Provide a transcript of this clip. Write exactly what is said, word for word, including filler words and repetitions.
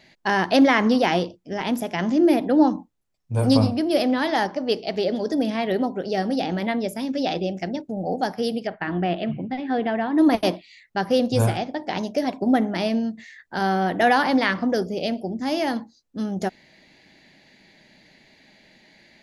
À, em làm như vậy là em sẽ cảm thấy mệt đúng không? Dạ Như vâng. giống như em nói là cái việc vì em ngủ từ mười hai rưỡi một giờ mới dậy mà năm giờ sáng em phải dậy thì em cảm giác buồn ngủ, và khi em đi gặp bạn bè em cũng thấy hơi đau đó, nó mệt. Và khi em chia Dạ. sẻ tất cả những kế hoạch của mình mà em ờ, đâu đó em làm không được thì em cũng thấy uh,